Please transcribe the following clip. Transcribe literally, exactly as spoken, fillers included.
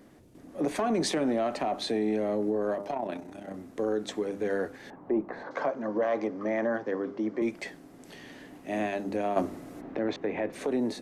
The findings during the autopsy uh, were appalling. Uh, birds with their beaks cut in a ragged manner. They were debeaked. And um, there was, they had foot, in,